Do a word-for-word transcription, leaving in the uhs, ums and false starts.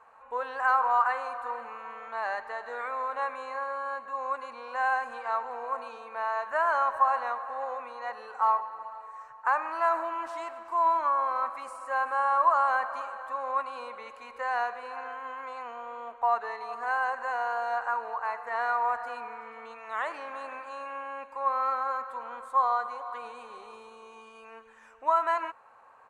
قل أرأيتم ما تدعون من دون الله أروني ماذا خلقوا من الأرض أم لهم شرك في السماوات ائتوني بكتاب من قبل هذا أو أثارة من علم إن كنتم صادقين ومن